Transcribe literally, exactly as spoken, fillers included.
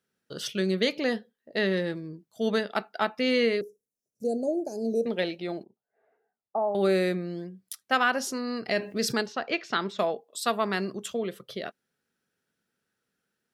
slynge-vikle øh, gruppe, og, og det bliver nogle gange lidt en religion. Og øh, der var det sådan, at hvis man så ikke samsov, så var man utrolig forkert.